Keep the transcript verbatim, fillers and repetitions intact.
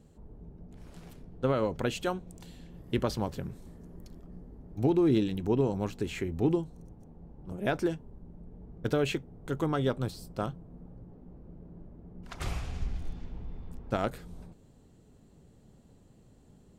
Давай его прочтем и посмотрим. Буду или не буду, а может еще и буду. Но вряд ли. Это вообще к какой магии относится-то? Так.